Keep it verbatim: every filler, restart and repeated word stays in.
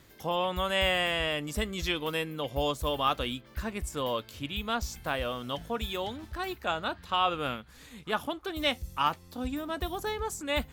このね、にせんにじゅうごねんの放送もあといっかげつを切りましたよ。残りよんかいかな、多分。いや、本当にね、あっという間でございますね。